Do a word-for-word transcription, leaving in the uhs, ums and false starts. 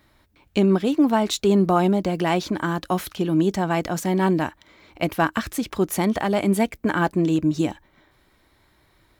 Im Regenwald stehen Bäume der gleichen Art oft kilometerweit auseinander. Etwa achtzig Prozent aller Insektenarten leben hier.